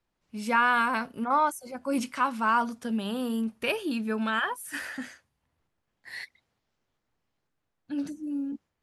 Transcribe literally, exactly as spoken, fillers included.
Já, nossa, já corri de cavalo também, terrível, mas